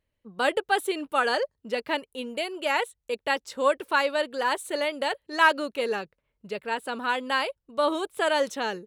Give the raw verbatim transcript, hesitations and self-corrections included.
बड्ड पसिन्न पड़ल जखन इंडेन गैस एकटा छोट फाइबर ग्लास सिलेंडर लागू केलक जकरा सम्हारनाय बहुत सरल छल।